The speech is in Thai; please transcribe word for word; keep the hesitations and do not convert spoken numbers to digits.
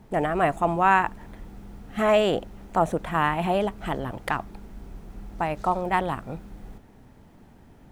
เดี๋ยวนะหมายความว่าให้ตอนสุดท้ายให้หันหลังกลับไปกล้องด้านหลัง